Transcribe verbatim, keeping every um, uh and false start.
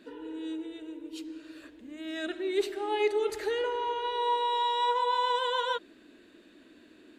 Ehrlichkeit und Klar